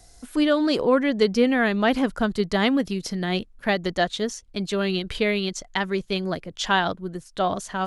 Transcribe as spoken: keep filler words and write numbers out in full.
"If we'd only ordered the dinner, I might have come to dine with you tonight," cried the Duchess, enjoying and peering into everything like a child with its doll's house.